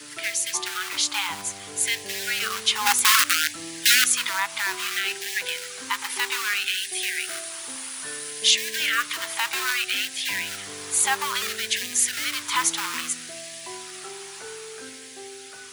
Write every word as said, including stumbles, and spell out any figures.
Your system understands, said Gloria Ochoa Sandy, Tracy Director of Unite Oregon, at the February eighth hearing. Shortly after the February eighth hearing, several individuals submitted testimonies